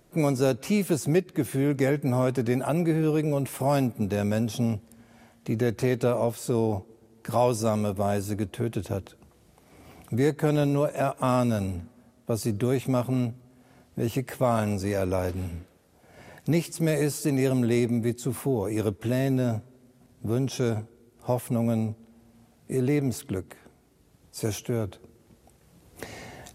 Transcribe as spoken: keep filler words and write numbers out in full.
Unser tiefes Mitgefühl gelten heute den Angehörigen und Freunden der Menschen, die der Täter auf so grausame Weise getötet hat. Wir können nur erahnen, was sie durchmachen, welche Qualen sie erleiden. Nichts mehr ist in ihrem Leben wie zuvor. Ihre Pläne, Wünsche, Hoffnungen, ihr Lebensglück zerstört.